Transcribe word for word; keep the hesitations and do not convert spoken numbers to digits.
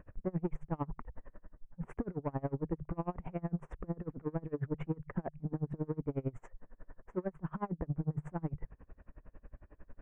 There he stopped, and stood a while with his broad hands spread over the letters which he had cut in those early days, so as to hide them from his sight.